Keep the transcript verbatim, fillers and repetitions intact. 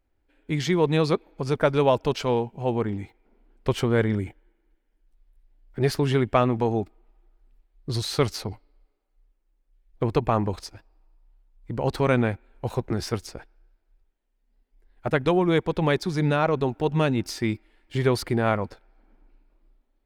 Ich život neodzrkadľoval to, čo hovorili, to, čo verili. A neslúžili Pánu Bohu zo srdcom. Lebo to Pán Boh chce. Iba otvorené, ochotné srdce. A tak dovoľuje potom aj cudzým národom podmaniť si židovský národ.